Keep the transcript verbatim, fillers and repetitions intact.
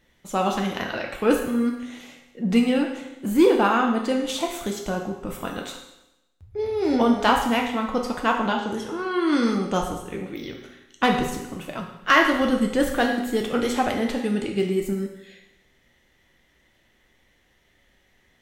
Das war wahrscheinlich einer der größten Dinge. Sie war mit dem Chefrichter gut befreundet. Mm. Und das merkte man kurz vor knapp und dachte sich, mm, das ist irgendwie ein bisschen unfair. Also wurde sie disqualifiziert und ich habe ein Interview mit ihr gelesen,